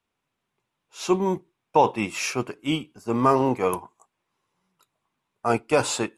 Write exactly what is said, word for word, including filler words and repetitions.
Somebody should eat the mango. I guess it's